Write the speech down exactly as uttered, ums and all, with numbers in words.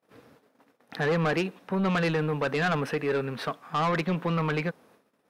அதே மாதிரி பூந்தமல்லியிலேருந்தும் பார்த்தீங்கன்னா நம்ம சைடு இருபது நிமிஷம், ஆவடிக்கும் பூந்தமல்லிக்கும்